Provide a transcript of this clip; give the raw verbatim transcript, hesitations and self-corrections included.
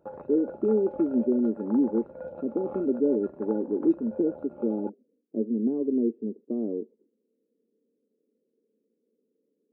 Their experiences and journeys in music have brought them together to write what we can best describe as an amalgamation of styles.